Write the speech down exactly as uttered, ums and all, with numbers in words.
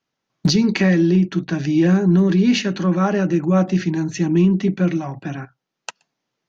Gene Kelly, tuttavia, non riesce a trovare adeguati finanziamenti per l'opera.